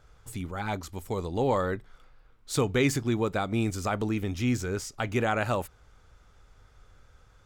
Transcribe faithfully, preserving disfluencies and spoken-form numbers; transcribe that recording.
rags before the Lord. So basically what that means is I believe in Jesus, I get out of hell.